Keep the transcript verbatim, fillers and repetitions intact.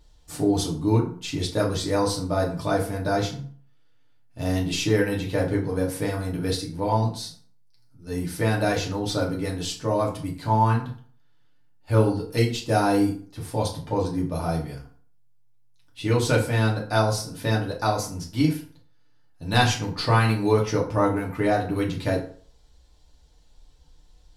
force of good. She established the Alison Baden Clay Foundation and to share and educate people about family and domestic violence. The foundation also began to strive to be kind, held each day to foster positive behaviour. She also found Alison, founded Alison's Gift, a national training workshop program created to educate